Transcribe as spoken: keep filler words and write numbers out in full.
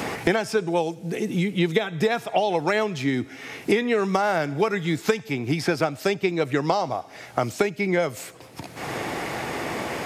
And I said, well, you, you've got death all around you. In your mind, what are you thinking? He says, I'm thinking of your mama. I'm thinking of